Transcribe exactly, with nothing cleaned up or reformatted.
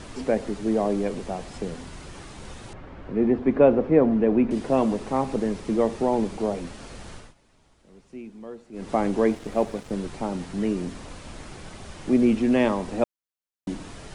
As we are yet without sin. And it is because of him that we can come with confidence to your throne of grace and receive mercy and find grace to help us in the time of need. We need you now to help